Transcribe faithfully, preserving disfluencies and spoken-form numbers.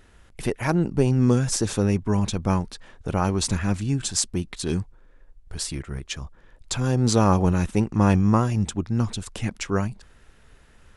If it hadn't been mercifully brought about that I was to have you to speak to, pursued Rachel, times are when I think my mind would not have kept right.